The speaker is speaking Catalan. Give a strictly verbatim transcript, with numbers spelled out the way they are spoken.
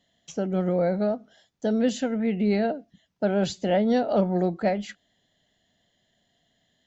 de Noruega també serviria per estrènyer el bloqueig